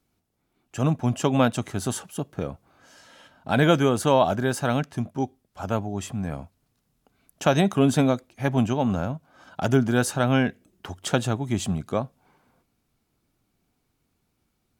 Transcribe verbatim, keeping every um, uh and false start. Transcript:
저는 본척만척해서 섭섭해요. 아내가 되어서 아들의 사랑을 듬뿍 받아보고 싶네요. 차디는 그런 생각 해본 적 없나요? 아들들의 사랑을 독차지하고 계십니까?